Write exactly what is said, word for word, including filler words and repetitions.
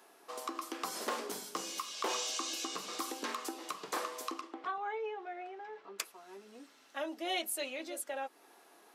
How are you, Marina? I'm fine, and you? I'm good. So you just got off